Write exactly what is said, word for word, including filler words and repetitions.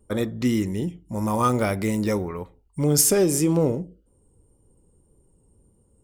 n'eddiini mu mawanga ag'enjawulo. Mu nsi ezimu